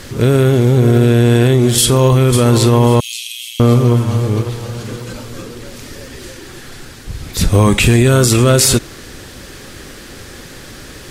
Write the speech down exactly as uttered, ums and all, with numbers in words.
ای صاحب عزا تا کی از وصل